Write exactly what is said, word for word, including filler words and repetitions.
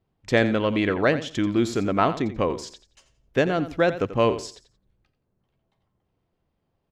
ten millimeter wrench to loosen the mounting post. Then unthread the post.